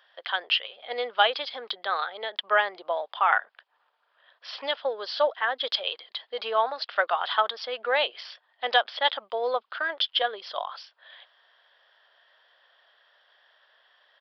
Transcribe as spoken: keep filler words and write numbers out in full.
the country, and invited him to dine at Brandyball Park. Sniffle was so agitated that he almost forgot how to say grace, and upset a bowl of currant jelly sauce.